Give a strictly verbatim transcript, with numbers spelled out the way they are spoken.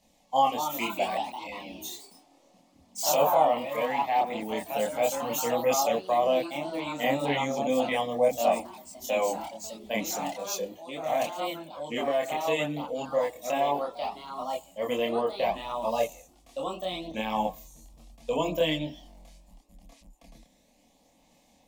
honest, honest feedback, and so far I'm very happy with their customer service, their product, and their usability on their website. So, thanks, Simplicity. Alright, new brackets in, old brackets out, everything worked out. I like it. The one thing, now, the one thing